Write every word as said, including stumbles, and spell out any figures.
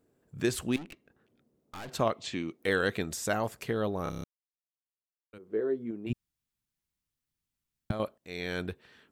This week, I talked to Eric in South Carolina. A very unique and